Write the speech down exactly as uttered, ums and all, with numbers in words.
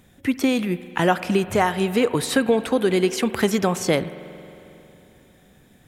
député élu, alors qu'il était arrivé au second tour de l'élection présidentielle.